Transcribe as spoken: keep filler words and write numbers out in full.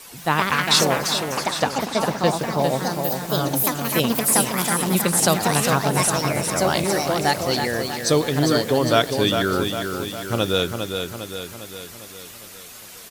that actual stuff, the physical thing. You can still kind of have you can still kind of have in this year. So if you were going back to your, so if you were going back to your kind of the kind of the kind of the